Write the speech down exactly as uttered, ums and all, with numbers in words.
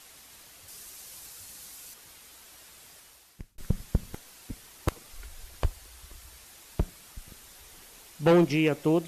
Bom dia a todos.